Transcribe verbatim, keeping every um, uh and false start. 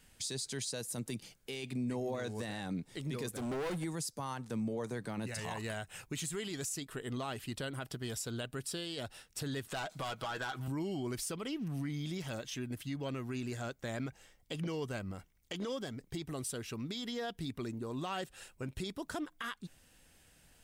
sister says something, ignore, ignore them, them. Ignore because them. The more you respond, the more they're going to yeah, talk. Yeah, yeah, which is really the secret in life. You don't have to be a celebrity uh, to live that by, by that rule. If somebody really hurts you and if you want to really hurt them, ignore them. Ignore them. People on social media, people in your life. When people come at you,